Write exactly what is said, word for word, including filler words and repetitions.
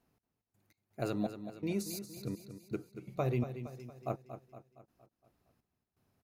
As a mountainous system, the Pyrenees are